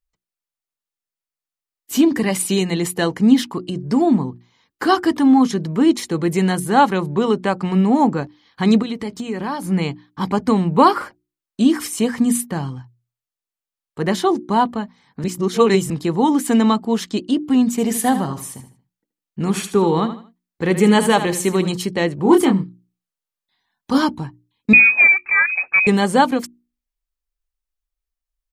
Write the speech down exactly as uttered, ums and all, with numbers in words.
Тимка рассеянно листал книжку и думал, как это может быть, чтобы динозавров было так много, они были такие разные, а потом бах, их всех не стало. Подошел папа, высидел шорозенькие волосы на макушке и поинтересовался. «Ну что, про динозавров сегодня читать будем?» «Папа, динозавров